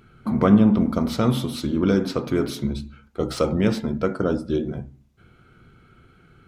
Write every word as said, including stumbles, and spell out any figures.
Компонентом консенсуса является ответственность, как совместная, так и раздельная.